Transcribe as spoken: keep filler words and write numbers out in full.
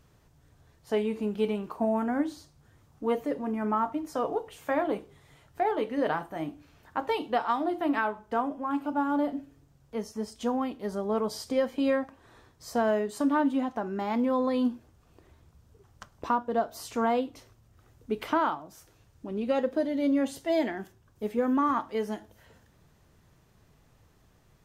So you can get in corners with it when you're mopping. So it works fairly, fairly good, I think. I think the only thing I don't like about it is this joint is a little stiff here. So sometimes you have to manually pop it up straight, because when you go to put it in your spinner, if your mop isn't